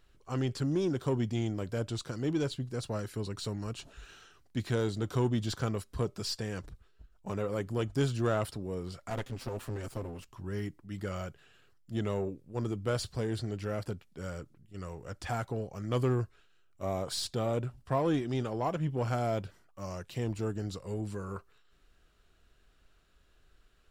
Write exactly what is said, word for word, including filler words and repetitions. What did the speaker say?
I mean, to me, Nakobe Dean, like that just kind of, maybe that's that's why it feels like so much, because Nakobe just kind of put the stamp on it. Like, like this draft was out of control for me. I thought it was great. We got, you know, one of the best players in the draft at, uh, you know, at tackle, another uh, stud. Probably, I mean, a lot of people had uh, Cam Jurgens over